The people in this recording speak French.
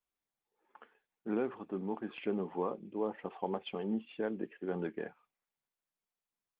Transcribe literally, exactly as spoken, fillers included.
L'œuvre de Maurice Genevoix doit sa formation initiale d'écrivain de guerre.